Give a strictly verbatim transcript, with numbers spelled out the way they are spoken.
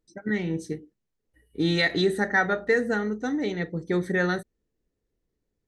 Exatamente. E isso acaba pesando também, né? Porque o freelance